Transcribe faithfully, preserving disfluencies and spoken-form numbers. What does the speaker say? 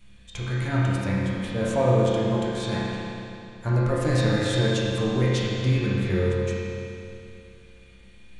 took account of things which their followers do not accept, and the professor is searching for witch and demon cures which